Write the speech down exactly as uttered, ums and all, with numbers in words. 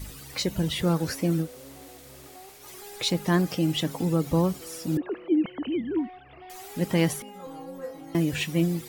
כשפלשו הרוסים, כשטנקים שקעו בבוץ וטייסים היושבים